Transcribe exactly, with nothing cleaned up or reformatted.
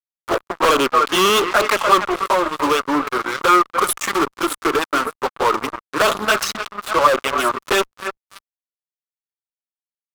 Voilà les papiers. À quatre-vingts pour cent, vous aurez donc le costume de squelette, un jour pour lui. L'Armaxi sera gagné en tête.